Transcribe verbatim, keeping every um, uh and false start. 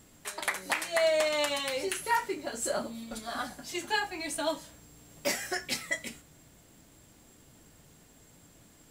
Yay! She's tapping herself. She's tapping herself.